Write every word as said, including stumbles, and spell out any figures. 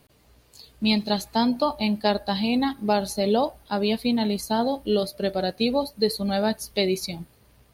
Mientras tanto, en Cartagena, Barceló había finalizado los preparativos de su nueva expedición.